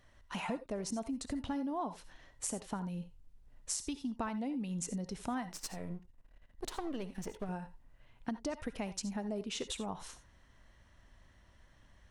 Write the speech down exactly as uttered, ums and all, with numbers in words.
"I hope there is nothing to complain of," said Fanny, speaking by no means in a defiant tone, but humbly as it were, and deprecating her ladyship's wrath.